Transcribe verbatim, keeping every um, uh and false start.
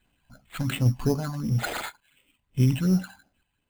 functional programming is header